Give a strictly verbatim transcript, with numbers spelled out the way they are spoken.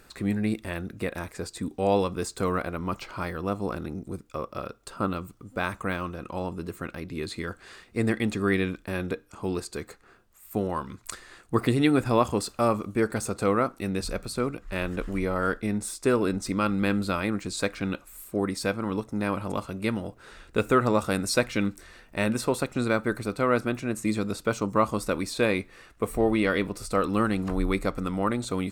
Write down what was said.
community and get access to all of this Torah at a much higher level and with a, a ton of background and all of the different ideas here in their integrated and holistic form. We're continuing with halachos of Birkas HaTorah in this episode, and we are in still in Siman Mem Zayin, which is section forty-seven. We're looking now at halacha Gimel, the third halacha in the section, and this whole section is about Birkas HaTorah. As mentioned, it's these are the special brachos that we say before we are able to start learning when we wake up in the morning. So when you